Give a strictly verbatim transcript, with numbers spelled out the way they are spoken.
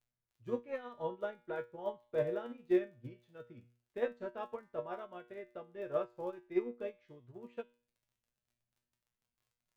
જો કે આ ઓનલાઈન પ્લેટફોર્મ્સ પહેલાની જેમ ગીચ નથી, તેમ છતાં પણ તમારા માટે તમને રસ હોય તેવું કંઈક શોધવું શક્ય